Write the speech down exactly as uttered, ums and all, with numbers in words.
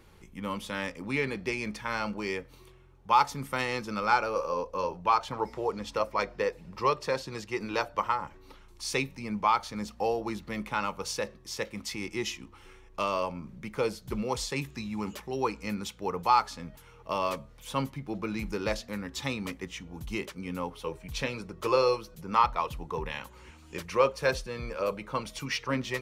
You know what I'm saying? We're in a day and time where boxing fans and a lot of uh, uh, boxing reporting and stuff like that, drug testing is getting left behind. Safety in boxing has always been kind of a sec second tier issue um, because the more safety you employ in the sport of boxing, uh, some people believe the less entertainment that you will get, you know? So if you change the gloves, the knockouts will go down. If drug testing uh, becomes too stringent,